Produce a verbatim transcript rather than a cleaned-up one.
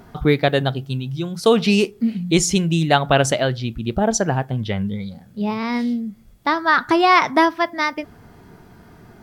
queer ka na nakikinig, yung Soji mm-hmm. is hindi lang para sa L G B T, para sa lahat ng gender yan. Yan. Tama. Kaya dapat natin